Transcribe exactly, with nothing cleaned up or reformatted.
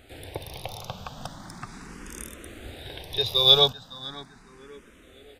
Just a little, just a little, just a little, just a little.